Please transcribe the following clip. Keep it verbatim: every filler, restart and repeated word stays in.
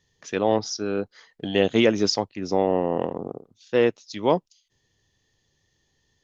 excellence, euh, les réalisations qu'ils ont faites, tu vois.